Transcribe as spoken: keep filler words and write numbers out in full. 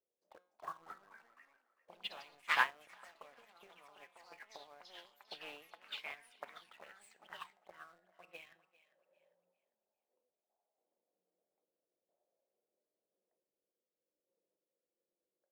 enjoying silence for a few moments before we transfer into it. Back down again.